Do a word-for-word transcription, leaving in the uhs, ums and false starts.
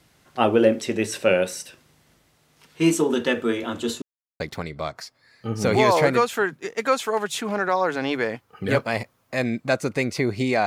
I will empty this first. Here's all the debris I've just... Like twenty bucks. Mm-hmm. So he Whoa, was trying it to... goes for, it goes for over two hundred dollars on eBay. Yep. yep I, and that's the thing, too. He... Uh,